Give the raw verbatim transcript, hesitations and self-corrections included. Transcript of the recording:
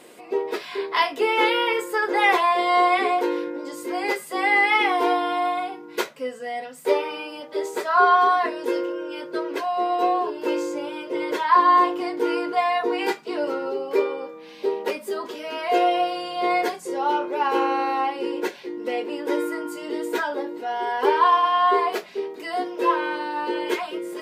I guess so then just listen, cause when I'm staring at the stars, looking at the moon, wishing that I could be there with you. It's okay and it's alright, baby, listen to this lullaby.